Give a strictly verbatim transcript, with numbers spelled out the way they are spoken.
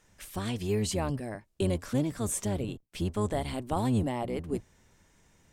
Five years younger. In a clinical study, people that had volume added with